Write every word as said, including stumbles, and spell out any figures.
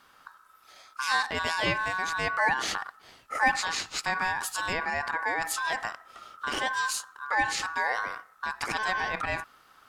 Идеальные нужны больше. Хочешь, чтобы с тебе были другого цвета? Находись больше дома, необходимо и